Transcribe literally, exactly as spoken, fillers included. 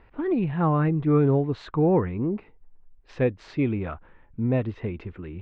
"Funny how I'm doing all the scoring," said Celia meditatively.